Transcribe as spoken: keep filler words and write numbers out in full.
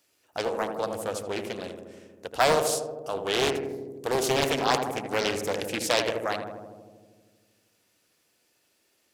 I got ranked one the first week, and like, the playoffs are weird, but also the only thing I can think really is that if you say get ranked